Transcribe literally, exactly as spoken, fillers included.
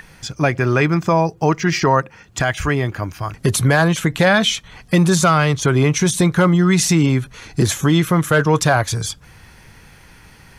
like the Lebenthal Ultra Short Tax-Free Income Fund. It's managed for cash and designed so the interest income you receive is free from federal taxes.